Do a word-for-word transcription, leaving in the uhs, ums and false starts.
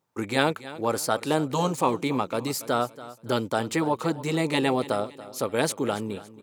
भुरग्यांक वर्सांतल्यान दोन फावटीं म्हाका दिसता दंताचें वखद दिलें गेलें वता सगळ्या स्कुलांनी.